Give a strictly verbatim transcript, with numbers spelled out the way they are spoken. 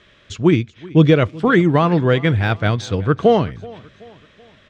This week will get a free Ronald Reagan half-ounce silver coin.